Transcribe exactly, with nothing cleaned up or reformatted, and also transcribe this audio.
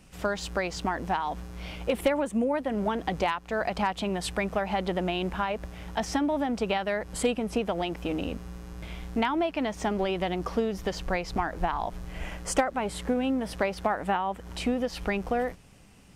First spray smart valve. If there was more than one adapter attaching the sprinkler head to the main pipe, assemble them together so you can see the length you need. Now make an assembly that includes the spray smart valve. Start by screwing the spray smart valve to the sprinkler.